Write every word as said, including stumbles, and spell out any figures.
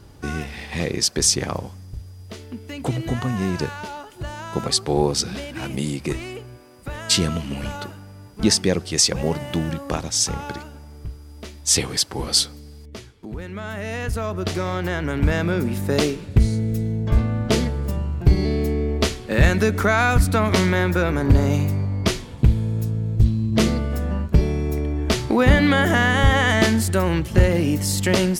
é especial. Como companheira, como esposa, amiga. Te amo muito e espero que esse amor dure para sempre. Seu esposo. When my hair's all but gone and my memory fades, and the crowds don't remember my name, when my hands don't play the strings